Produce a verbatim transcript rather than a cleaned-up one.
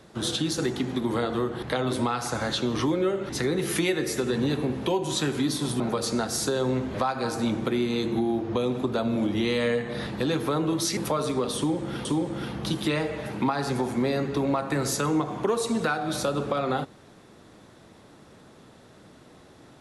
Justiça, da equipe do governador Carlos Massa Ratinho Júnior, essa grande feira de cidadania com todos os serviços de vacinação, vagas de emprego, Banco da Mulher, elevando Foz do Iguaçu, que quer mais envolvimento, uma atenção, uma proximidade do estado do Paraná.